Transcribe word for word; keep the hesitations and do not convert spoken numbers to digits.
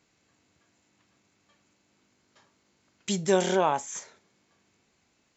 пидарас